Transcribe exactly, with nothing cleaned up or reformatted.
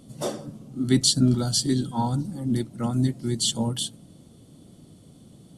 With sunglasses on and a brunette with shorts.